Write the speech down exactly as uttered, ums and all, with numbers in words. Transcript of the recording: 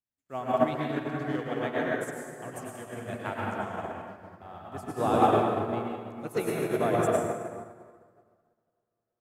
from three hundred to three oh one megahertz. I'll see everything that happens on that. Uh, this will allow you to make, let's say you have a device